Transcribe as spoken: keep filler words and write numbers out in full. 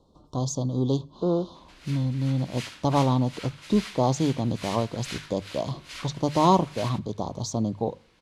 tai sen yli. Mm. Niin, niin että tavallaan, että et tykkää siitä, mitä oikeasti tekee. Koska tätä arkeahan pitää tässä niinku